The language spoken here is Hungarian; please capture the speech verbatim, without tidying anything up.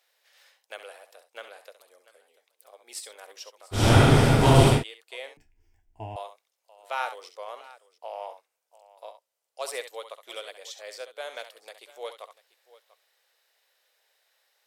Nem lehetett, nem lehetett nagyon könnyű. A misszionáriusoknak egyébként a városban a, a, azért voltak különleges helyzetben, mert hogy nekik voltak